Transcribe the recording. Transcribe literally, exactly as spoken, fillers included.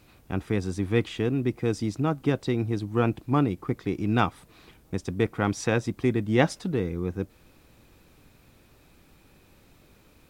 and faces eviction because he's not getting his rent money quickly enough. Mister Bikram says he pleaded yesterday with the